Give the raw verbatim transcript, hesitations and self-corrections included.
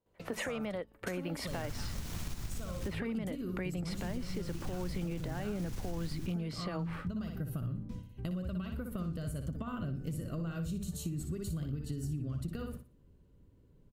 The three-minute breathing space. The three-minute breathing space is a pause in your day and a pause in yourself. The microphone. And what the microphone does at the bottom is it allows you to choose which languages you want to go